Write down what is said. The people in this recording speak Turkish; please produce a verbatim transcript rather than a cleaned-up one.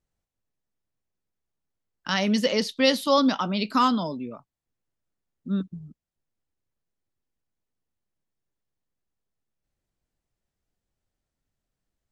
Ha, evimizde espresso olmuyor, americano oluyor. Hmm.